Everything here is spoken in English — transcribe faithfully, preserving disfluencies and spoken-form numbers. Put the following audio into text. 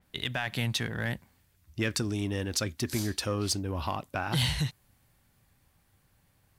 back into it, right? You have to lean in. It's like dipping your toes into a hot bath.